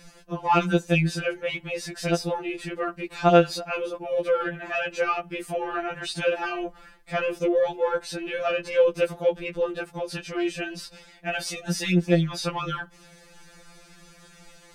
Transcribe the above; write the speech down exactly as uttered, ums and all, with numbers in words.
A lot of the things that have made me successful on YouTube are because I was older and had a job before and understood how kind of the world works and knew how to deal with difficult people in difficult situations. And I've seen the same thing with some other